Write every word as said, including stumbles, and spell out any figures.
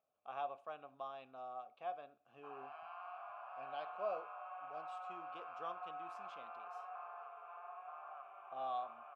I have a friend of mine, uh, Kevin, who, and I quote, wants to get drunk and do sea shanties. Um,